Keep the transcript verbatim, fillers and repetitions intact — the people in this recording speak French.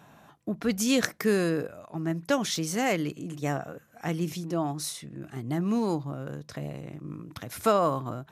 On peut dire que, en même temps, chez elle, il y a à l'évidence un amour très, très fort